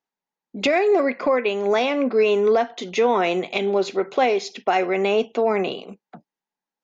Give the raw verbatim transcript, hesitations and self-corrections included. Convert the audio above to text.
During the recording, Lan Green left to join and was replaced by Renee Thorney.